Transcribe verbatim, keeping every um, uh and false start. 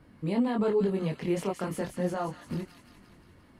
Менное оборудование, кресло в концертный зал.